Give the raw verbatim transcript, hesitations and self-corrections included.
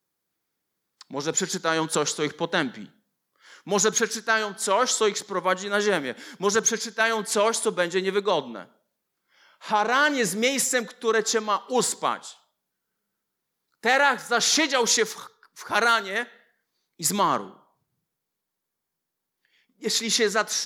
Może przeczytają coś, co ich potępi. Może przeczytają coś, co ich sprowadzi na ziemię. Może przeczytają coś, co będzie niewygodne. Haran jest miejscem, które cię ma uspać. Terach zasiedział się w, w Haranie i zmarł. Jeśli się